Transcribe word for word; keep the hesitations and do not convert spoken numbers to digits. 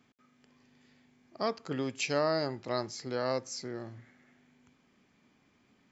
отключаем трансляцию